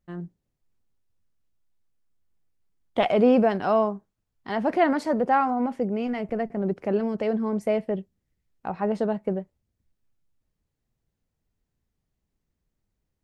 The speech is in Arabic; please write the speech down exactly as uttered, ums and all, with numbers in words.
تقريبا اه. انا فاكره المشهد بتاعهم هما في جنينه كده كانوا بيتكلموا، تقريبا هو مسافر او حاجه شبه كده.